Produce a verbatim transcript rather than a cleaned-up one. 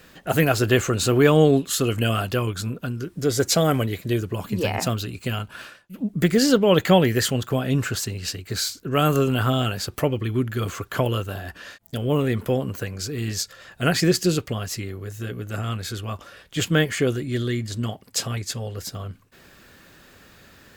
I think that's the difference. So we all sort of know our dogs, and, and there's a time when you can do the blocking yeah. thing, times that you can't. Because it's a Border Collie, this one's quite interesting, you see, because rather than a harness, I probably would go for a collar there. Now, one of the important things is, and actually this does apply to you with the, with the harness as well, just make sure that your lead's not tight all the time.